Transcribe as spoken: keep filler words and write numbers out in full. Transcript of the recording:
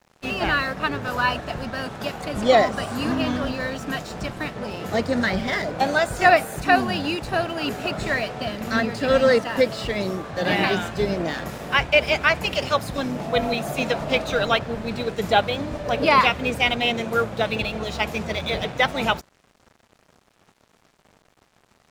You and I are kind of alike, that we both get physical, yes. but you handle yours much differently. Like in my head. Unless so it's, it's totally, you totally picture it then. I'm totally picturing that yeah. I'm just doing that. I, it, it, I think it helps when, when we see the picture, like when we do with the dubbing, like with yeah. the Japanese anime, and then we're dubbing in English. I think that it, it definitely helps.